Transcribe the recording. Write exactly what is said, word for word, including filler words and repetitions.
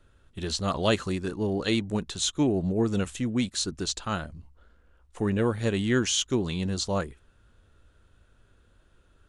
It is not likely that little Abe went to school more than a few weeks at this time, for he never had a year's schooling in his life.